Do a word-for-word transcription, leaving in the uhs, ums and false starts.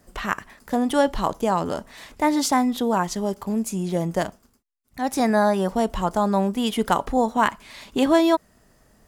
怕，可能就会跑掉了。但是山猪啊是会攻击人的，而且呢也会跑到农地去搞破坏，也会用